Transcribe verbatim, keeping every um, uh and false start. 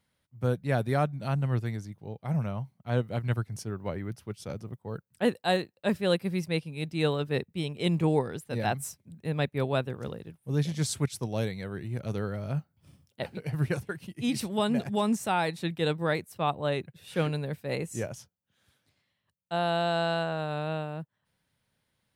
But yeah, the odd odd number thing is equal. I don't know. I've I've never considered why you would switch sides of a court. I I, I feel like if he's making a deal of it being indoors, that yeah. that's it might be a weather related. Well, they should just switch the lighting every other uh, every, every other each one match. One side should get a bright spotlight shown in their face. Yes. Uh,